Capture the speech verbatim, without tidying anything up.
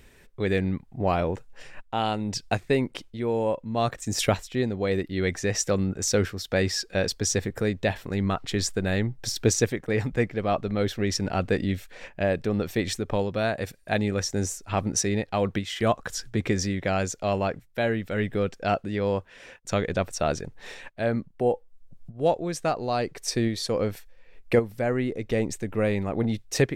within Wild. And I think your marketing strategy and the way that you exist on the social space uh, specifically definitely matches the name. Specifically, I'm thinking about the most recent ad that you've uh, done that features the polar bear. If any listeners haven't seen it, I would be shocked, because you guys are like very, very good at your targeted advertising. Um, but what was that like to sort of go very against the grain? Like when you typically